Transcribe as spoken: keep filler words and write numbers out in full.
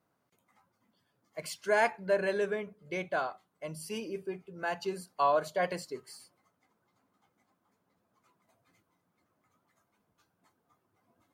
Extract the relevant data and see if it matches our statistics.